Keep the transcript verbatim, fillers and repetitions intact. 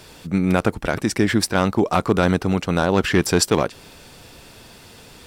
na takú praktickejšiu stránku, ako dajme tomu čo najlepšie cestovať.